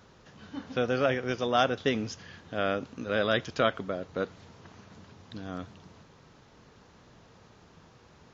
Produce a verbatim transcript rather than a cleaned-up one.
So there's like, there's a lot of things uh, that I like to talk about, but uh,